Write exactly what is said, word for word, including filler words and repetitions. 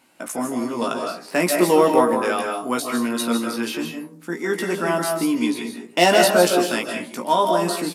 That form utilized. Thanks to Laura Borgendale, Western Minnesota musician, for Ear to the Ground's theme music. And a special thank you to all Lance Street